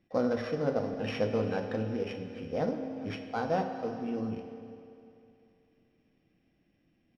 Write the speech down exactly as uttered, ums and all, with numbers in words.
Quan la seva dona s'adona que li és infidel, dispara el violí.